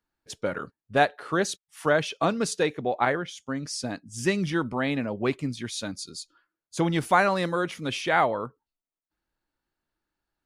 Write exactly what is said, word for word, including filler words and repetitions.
It's better. That crisp, fresh, unmistakable Irish Spring scent zings your brain and awakens your senses. So when you finally emerge from the shower,